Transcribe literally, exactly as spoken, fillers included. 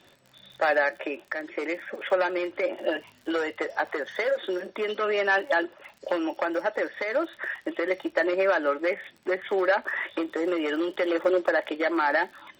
para que cancele solamente eh, lo de ter a terceros. No entiendo bien al, al, como cuando es a terceros, entonces le quitan ese valor de, de Sura, entonces me dieron un teléfono para que llamara